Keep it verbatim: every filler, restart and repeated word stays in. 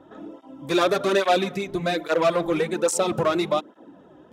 विलादत होने वाली थी, तो मैं घर वालों को लेके दस साल पुरानी बात